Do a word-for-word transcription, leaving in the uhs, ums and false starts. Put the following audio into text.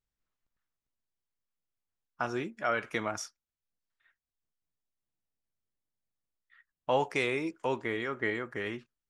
¿Ah, sí? A ver, ¿qué más? Ok, ok, ok, ok.